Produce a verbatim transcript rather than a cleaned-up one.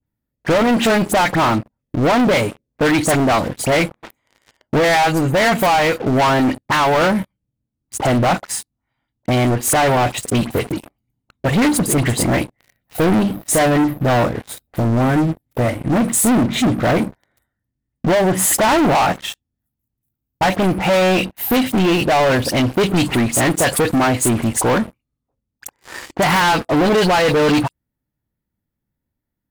drone insurance dot com, one day, thirty-seven dollars, okay? Whereas with Verify, one hour, it's ten bucks, and with Skywatch, it's eight fifty. But here's what's interesting, right? thirty-seven dollars for one day. It might seem cheap, right? Well, with Skywatch, I can pay fifty-eight dollars and fifty-three cents, that's with my safety score, to have a limited liability